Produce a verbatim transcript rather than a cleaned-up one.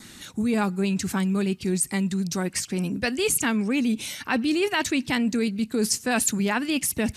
we are going to find molecules and do drug screening. But this time, really, I believe that we can do it because first, we have the expertise